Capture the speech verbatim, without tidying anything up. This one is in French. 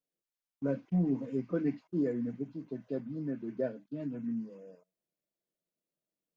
La tour est connectée à une petite cabine de gardien de lumière.